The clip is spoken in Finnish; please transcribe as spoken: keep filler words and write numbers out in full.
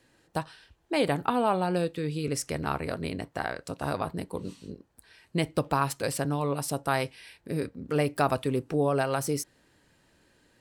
Meidän alalla löytyy hiiliskenaario niin, että tota, he ovat niin kuin nettopäästöissä nollassa tai leikkaavat yli puolella. Siis